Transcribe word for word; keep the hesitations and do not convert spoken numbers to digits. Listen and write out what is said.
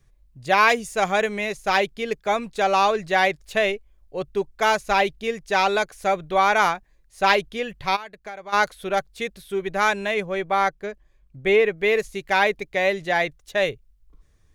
जाहि सहरमे साइकिल कम चलाओल जाइत छै, ओतुका साइकिल चालकसभ द्वारा साइकिल ठाढ़ करबाक सुरक्षित सुविधा नहि होयबाक बेर बेर सिकाइति कयल जाइत छै।